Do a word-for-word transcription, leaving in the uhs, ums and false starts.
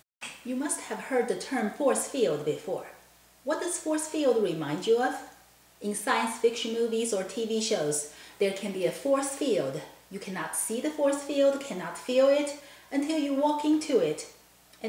You must have heard the term force field before. What does force field remind you of? In science fiction movies or T V shows, there can be a force field. You cannot see the force field, cannot feel it, until you walk into it.